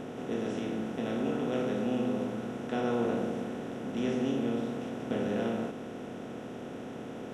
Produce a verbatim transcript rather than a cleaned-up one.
Es decir, en algún lugar del mundo, cada hora, diez niños perderán